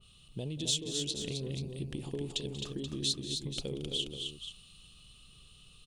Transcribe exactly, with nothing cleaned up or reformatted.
Many disorders in England it behoved him previously to compose.